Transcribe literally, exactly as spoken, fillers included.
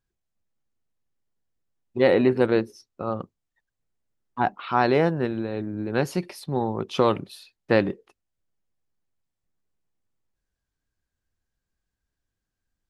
هي اليزابيث اه. ح- حاليا ال- اللي ماسك اسمه تشارلز الثالث.